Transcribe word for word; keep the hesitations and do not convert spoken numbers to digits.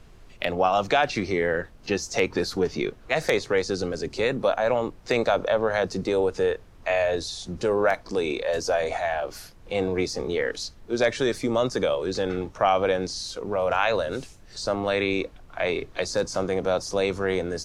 And while I've got you here, just take this with you. I faced racism as a kid, but I don't think I've ever had to deal with it as directly as I have in recent years. It was actually a few months ago. It was in Providence, Rhode Island. Some lady, I, I said something about slavery, and this